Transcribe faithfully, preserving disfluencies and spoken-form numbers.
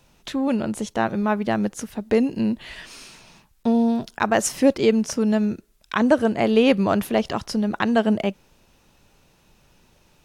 tun und sich da immer wieder mit zu verbinden. Aber es führt eben zu einem anderen Erleben und vielleicht auch zu einem anderen Ergebnis.